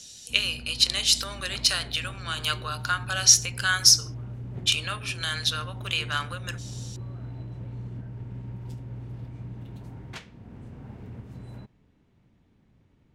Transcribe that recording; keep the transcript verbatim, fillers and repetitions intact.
Eki n'ekitongore kyagira omu mwanya gwa Kampala City Council kiine obujunaanizibwa bw'okureeba ngu emirimo